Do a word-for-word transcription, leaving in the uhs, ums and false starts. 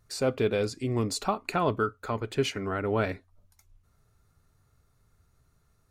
accepted as England's top caliber competition right away.